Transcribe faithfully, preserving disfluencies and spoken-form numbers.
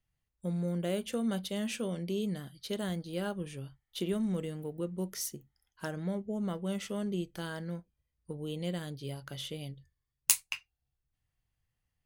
Omunda y'ekyoma ky'enshondiina ky'erangi ya bujwa kiri omu muringo gw'ebokisi harimu obwoma bw'enshonda itaano obwine erangi ya kashenda.